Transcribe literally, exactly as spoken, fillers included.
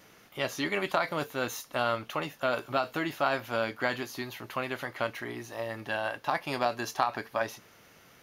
Yeah, so you're going to be talking with uh, um, twenty, uh, about thirty-five uh, graduate students from twenty different countries and uh, talking about this topic of I C T.